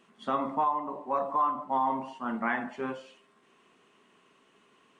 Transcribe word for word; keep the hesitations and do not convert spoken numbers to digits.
Some found work on farms and ranches.